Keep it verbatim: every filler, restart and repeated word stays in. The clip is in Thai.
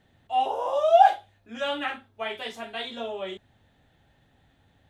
โอ้ยเรื่องนั้นไว้ใจฉันได้เลย